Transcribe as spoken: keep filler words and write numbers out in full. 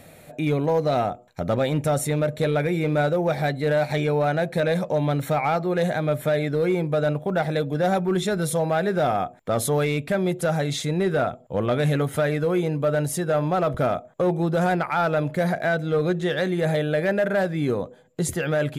iyo looda. haddaba intaasi markii laga yimaado waxaa jira xayawaano kale oo manfacaad u leh ama faa'iidooyin badan ku dhaxlay gudaha bulshada Soomaalida, taasoo ay ka mid tahay shinnida oo laga helo faa'iidooyin badan sida malabka oo guud ahaan caalamka aad looga jecel yahay lagana raadiyo isticmaalka